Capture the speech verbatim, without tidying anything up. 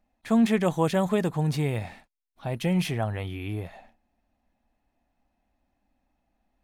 充斥着火山灰的空气，还真是让人愉悦。